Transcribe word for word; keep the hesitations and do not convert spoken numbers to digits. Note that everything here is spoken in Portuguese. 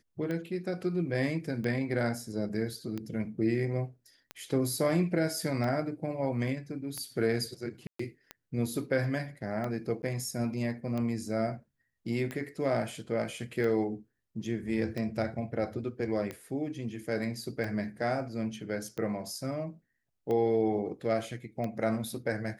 Por aqui está tudo bem também, graças a Deus, tudo tranquilo. Estou só impressionado com o aumento dos preços aqui no supermercado e estou pensando em economizar. E o que que tu acha? Tu acha que eu devia tentar comprar tudo pelo iFood em diferentes supermercados onde tivesse promoção? Ou tu acha que comprar num supermercado